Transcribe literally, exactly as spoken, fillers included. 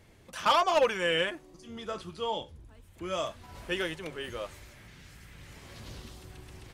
다 막아버리네. 조집니다 조져. 뭐야 베이가겠지 뭐. 베이가